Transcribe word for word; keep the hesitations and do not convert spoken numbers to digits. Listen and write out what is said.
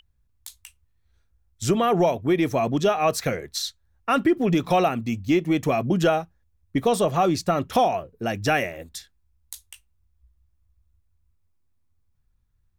Zuma Rock wey dey for Abuja outskirts, and people dey call am the gateway to Abuja because of how e stand tall like giant.